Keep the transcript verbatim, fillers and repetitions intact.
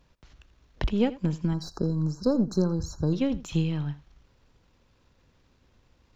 Приятно знать, что я не зря делаю свое дело.